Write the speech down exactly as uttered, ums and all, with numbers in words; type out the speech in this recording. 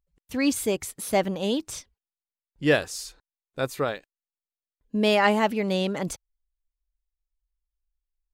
three six seven eight? Yes, that's right. May I have your name and